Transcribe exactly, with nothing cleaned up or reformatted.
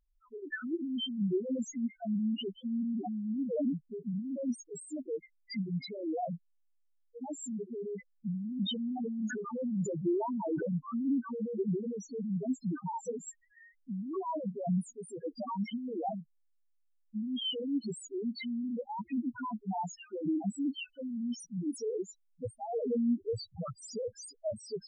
Creation of real estate financial planning and reading is really specific to Ontario. Estimated new general collections of wide and pre-recorded real estate investment classes, not of them specific to Ontario. Be sure to stay tuned after the podcast for a message from your sponsors. The following is part six of six